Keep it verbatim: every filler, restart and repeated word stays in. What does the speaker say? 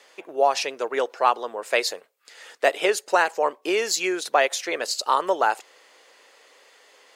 washing the real problem we're facing. That his platform is used by extremists on the left